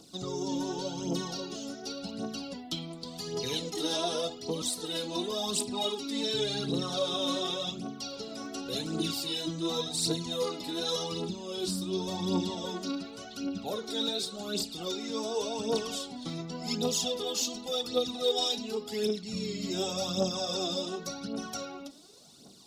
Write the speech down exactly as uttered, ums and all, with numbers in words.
Entrad, postrémonos por tierra, bendiciendo al Señor Creador nuestro, porque Él es nuestro Dios, y nosotros su pueblo, el rebaño que Él guía.